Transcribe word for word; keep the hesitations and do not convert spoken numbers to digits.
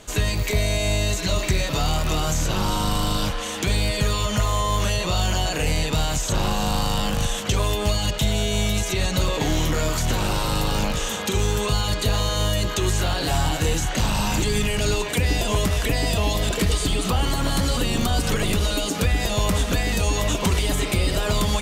Sé qué es lo que va a pasar, pero no me van a rebasar. Yo aquí siendo un rockstar, tú allá en tu sala de estar. Yo dinero lo creo, creo que todos ellos van hablando de más, pero yo no los veo, veo, porque ya se quedaron muy